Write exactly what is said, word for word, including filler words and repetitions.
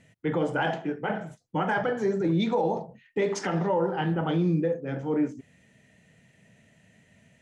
because that is, but what happens is the ego takes control and the mind therefore is